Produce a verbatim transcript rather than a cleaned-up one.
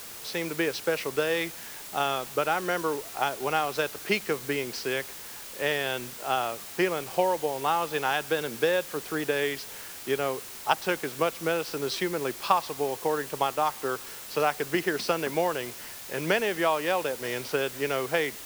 seemed to be a special day, uh, but I remember I, when I was at the peak of being sick and uh, feeling horrible and lousy, and I had been in bed for three days, you know, I took as much medicine as humanly possible according to my doctor so that I could be here Sunday morning. And many of y'all yelled at me and said, you know, hey,